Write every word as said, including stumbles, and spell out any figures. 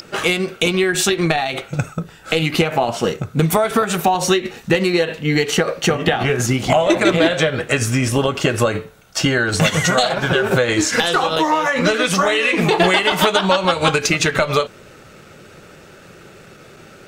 in in your sleeping bag, and you can't fall asleep. The first person to fall asleep, then you get you get cho choked out. You get Zeke. All I can imagine is these little kids like tears like dragged to their face. Stop crying! They're just waiting, waiting for the moment when the teacher comes up.